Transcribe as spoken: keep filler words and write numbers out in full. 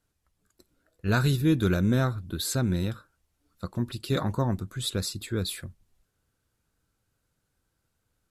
L'arrivée de la mère de Sameer va compliquer encore un peu plus la situation.